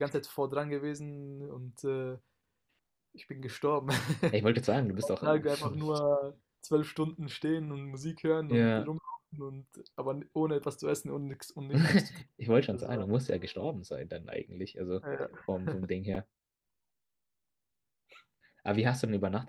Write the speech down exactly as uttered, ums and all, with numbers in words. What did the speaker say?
ganze Zeit vor dran gewesen und äh, ich bin gestorben. Ich wollte sagen, du bist auch... einfach nur zwölf Stunden stehen und Musik hören und ja. rumlaufen, und, aber ohne etwas zu essen und nichts. Und nichts. Ich wollte schon sagen, du musst ja gestorben sein dann eigentlich, also ja. vom, vom Ding her. Aber wie hast du denn über Nacht